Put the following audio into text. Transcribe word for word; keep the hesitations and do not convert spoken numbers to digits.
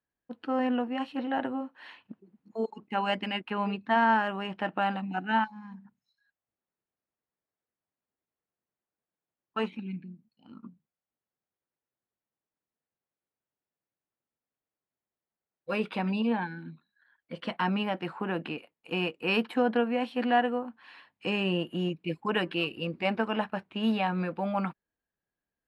justo en los viajes largos, pucha, voy a tener que vomitar, voy a estar para la embarrada. Hoy sí lo he intentado. Oye, es que amiga, es que amiga, te juro que eh, he hecho otros viajes largos, eh, y te juro que intento con las pastillas, me pongo unos